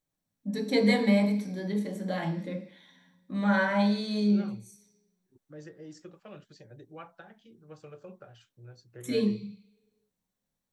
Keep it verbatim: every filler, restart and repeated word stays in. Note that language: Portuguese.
do que demérito da defesa da Inter. Não, Mas mas é é isso que eu tô falando. Tipo assim, a de- o ataque do Barcelona é fantástico, né? Você pega ali. sim,